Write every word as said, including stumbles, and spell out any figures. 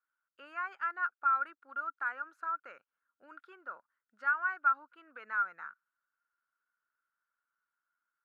ᱮᱭᱟᱭ ᱟᱱᱟᱜ ᱯᱟᱹᱣᱲᱤ ᱯᱩᱨᱟᱹᱣ ᱛᱟᱭᱚᱢ ᱥᱟᱶᱛᱮ ᱩᱱᱠᱤᱱ ᱫᱚ ᱡᱟᱶᱟᱭ ᱵᱟᱹᱦᱩ ᱠᱤᱱ ᱵᱮᱱᱟᱣ ᱮᱱᱟ ᱾